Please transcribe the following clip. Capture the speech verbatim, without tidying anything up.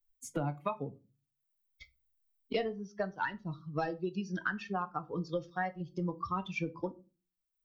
Stark, warum? Ja, das ist ganz einfach, weil wir diesen Anschlag auf unsere freiheitlich-demokratische Grund